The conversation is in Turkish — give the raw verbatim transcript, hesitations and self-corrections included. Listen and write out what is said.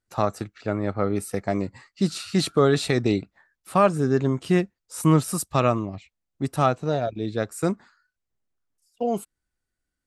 tatil planı yapabilsek, hani hiç hiç böyle şey değil. Farz edelim ki sınırsız paran var. Bir tatil ayarlayacaksın. Sonsuz